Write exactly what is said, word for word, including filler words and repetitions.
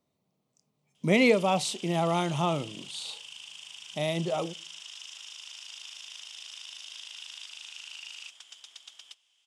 Many of us in our own homes, and uh,